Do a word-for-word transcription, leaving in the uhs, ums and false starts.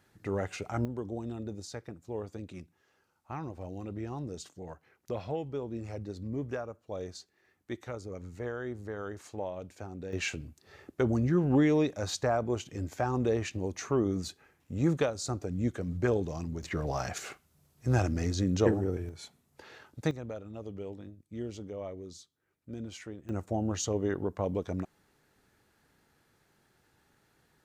direction. I remember going onto the second floor thinking, I don't know if I want to be on this floor. The whole building had just moved out of place because of a very, very flawed foundation. But when you're really established in foundational truths, you've got something you can build on with your life. Isn't that amazing, Joel? It really is. I'm thinking about another building. Years ago, I was ministering in a former Soviet republic. I'm not